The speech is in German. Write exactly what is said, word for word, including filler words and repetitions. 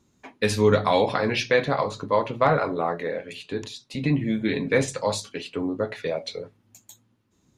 Es wurde auch eine später ausgebaute Wallanlage errichtet, die den Hügel in West-Ost-Richtung überquerte.